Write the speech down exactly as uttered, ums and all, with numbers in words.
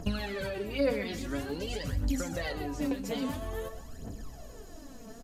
Right here is Renita from Bad News Entertainment.